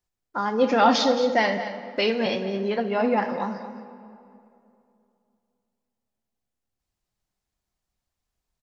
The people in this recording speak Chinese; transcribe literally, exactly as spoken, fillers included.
啊，你主要是你在北美，你离得比较远吗？